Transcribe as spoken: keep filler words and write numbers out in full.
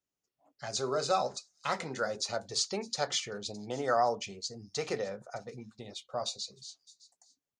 As a result, achondrites have distinct textures and mineralogies indicative of igneous processes.